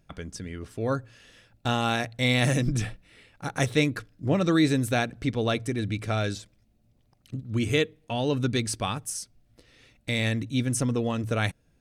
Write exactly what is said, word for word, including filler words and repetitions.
happened to me before. Uh, and I think one of the reasons that people liked it is because we hit all of the big spots, and even some of the ones that I